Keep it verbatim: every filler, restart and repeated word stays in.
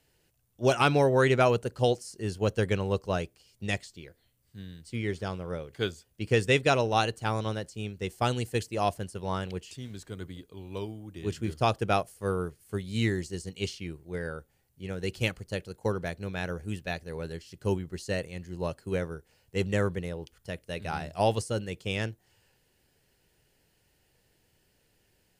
What I'm more worried about with the Colts is what they're going to look like next year, hmm. two years down the road. Because they've got a lot of talent on that team. They finally fixed the offensive line, which team is going to be loaded. Which we've talked about for, for years is an issue where, you know, they can't protect the quarterback no matter who's back there, whether it's Jacoby Brissett, Andrew Luck, whoever. They've never been able to protect that guy. Mm-hmm. All of a sudden they can.